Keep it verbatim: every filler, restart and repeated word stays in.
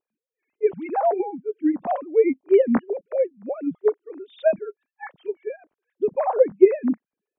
If we now move the three-pound weight in to a point one foot from the center axle shaft, the bar again